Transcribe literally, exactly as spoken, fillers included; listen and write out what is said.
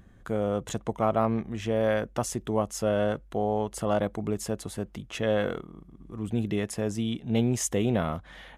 předpokládám, že ta situace po celé republice, co se týče různých diecézí, není stejná.